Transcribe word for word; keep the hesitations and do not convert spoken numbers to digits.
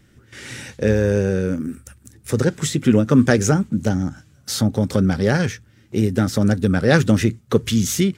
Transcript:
Euh, faudrait pousser plus loin. Comme par exemple, dans son contrat de mariage et dans son acte de mariage, dont j'ai copie ici,